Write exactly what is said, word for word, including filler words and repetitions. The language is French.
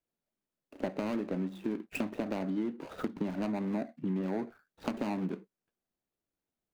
La parole est à Monsieur Jean-Pierre Barbier, pour soutenir l'amendement numéro cent quarante-deux.